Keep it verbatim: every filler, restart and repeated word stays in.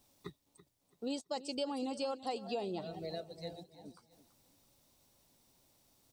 વીસ પચીસ મહિનો જેવો થઈ ગયો અહીંયા.